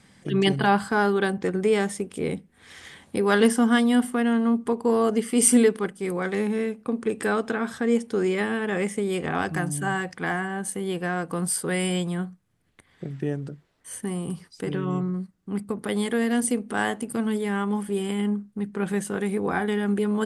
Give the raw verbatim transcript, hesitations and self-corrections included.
También entiendo. trabajaba durante el día, así que igual esos años fueron un poco difíciles porque igual es complicado trabajar y estudiar. A veces llegaba Mm, cansada a clase, llegaba con sueño. entiendo. Sí, pero Sí. mm, mis compañeros eran simpáticos, nos llevábamos bien, mis profesores igual eran bien